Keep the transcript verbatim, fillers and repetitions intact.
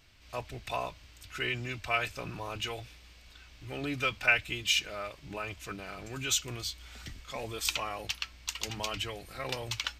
up will pop, create a new Python module. I'm going to leave the package uh, blank for now. We're just going to call this file or module hello